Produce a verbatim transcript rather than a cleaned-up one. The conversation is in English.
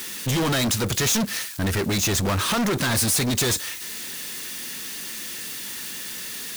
your name to the petition, and if it reaches one hundred thousand signatures,